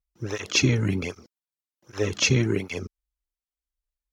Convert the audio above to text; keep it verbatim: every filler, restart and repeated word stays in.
They're cheering him. They're cheering him.